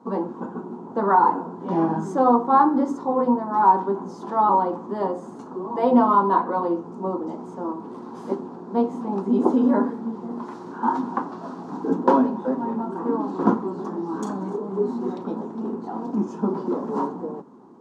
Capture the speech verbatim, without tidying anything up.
the rod. Yeah. So if I'm just holding the rod with the straw like this, they know I'm not really moving it, so it makes things easier. Good point. Thank you. It's so cute.